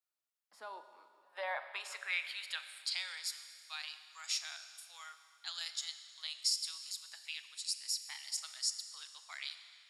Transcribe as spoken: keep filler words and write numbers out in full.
So they're basically accused of terrorism by Russia for alleged links to Hizb ut-Tahrir, which is this pan-Islamist political party.